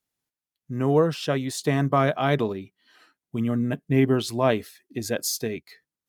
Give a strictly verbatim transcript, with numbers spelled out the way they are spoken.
Nor shall you stand by idly when your neighbor's life is at stake.